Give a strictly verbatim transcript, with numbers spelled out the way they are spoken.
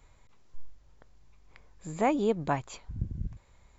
заебать